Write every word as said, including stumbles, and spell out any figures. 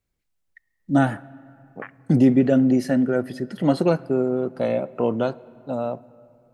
Nah, di bidang desain grafis itu termasuklah ke kayak produk, eh,